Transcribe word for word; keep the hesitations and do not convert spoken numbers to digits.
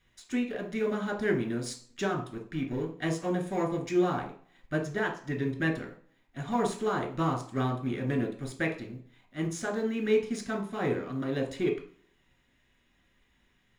Street at the Omaha terminus jumped with people as on a fourth of July, but that didn't matter. A horsefly buzzed round me a minute prospecting, and suddenly made his campfire on my left hip.